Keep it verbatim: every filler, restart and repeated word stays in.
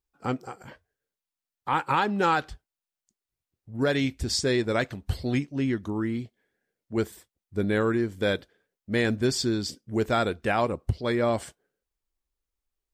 I'm I, I'm not ready to say that I completely agree with the narrative that, man, this is without a doubt a playoff